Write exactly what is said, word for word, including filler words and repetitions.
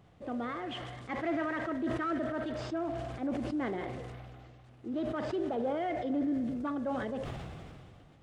tombage, après avoir accordé tant de protection à nos petits malades. Il est possible d'ailleurs, et nous nous demandons avec